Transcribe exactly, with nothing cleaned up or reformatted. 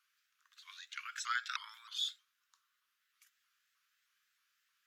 So sieht die Rückseite aus.